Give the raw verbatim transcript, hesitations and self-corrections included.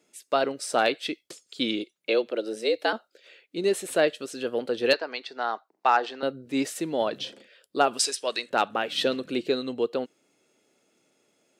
para um site que eu produzi, tá? E nesse site vocês já vão estar diretamente na página desse mod. Lá vocês podem estar baixando, clicando no botão